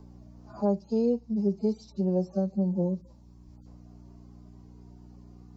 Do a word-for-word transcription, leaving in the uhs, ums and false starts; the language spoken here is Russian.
Хоккей две тысячи двадцатый год.